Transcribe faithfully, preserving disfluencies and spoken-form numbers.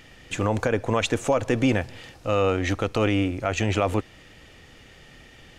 Un om care cunoaște foarte bine uh, jucătorii ajunși la vârf.